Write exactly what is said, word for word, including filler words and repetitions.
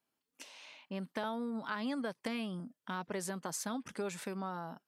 Então ainda tem a apresentação, porque hoje foi uma